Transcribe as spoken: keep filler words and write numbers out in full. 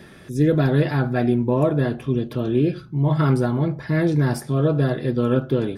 زیرا برای اولین بار در طول تاریخ ما همزمان پنج نسل‌ها را در ادارات داریم.